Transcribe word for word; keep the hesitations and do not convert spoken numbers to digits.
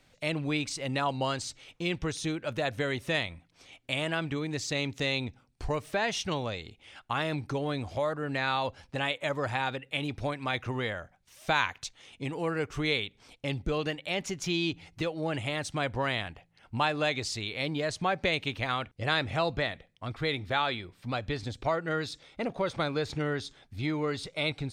and weeks and now months in pursuit of that very thing. And I'm doing the same thing professionally. I am going harder now than I ever have at any point in my career. Fact, in order to create and build an entity that will enhance my brand, my legacy, and yes, my bank account. And I'm hell-bent on creating value for my business partners and, of course, my listeners, viewers, and consumers.